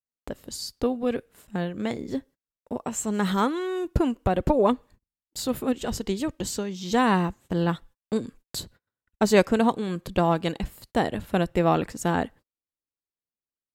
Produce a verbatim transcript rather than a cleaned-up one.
för stor för mig. Och alltså när han pumpade på så för, alltså det gjorde så jävla ont. Alltså jag kunde ha ont dagen efter för att det var liksom så här